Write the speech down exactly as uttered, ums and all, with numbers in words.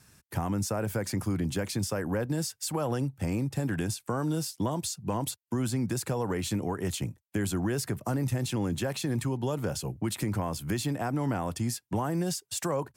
Common side effects include injection site redness, swelling, pain, tenderness, firmness, lumps, bumps, bruising, discoloration, or itching. There's a risk of unintentional injection into a blood vessel, which can cause vision abnormalities, blindness, stroke,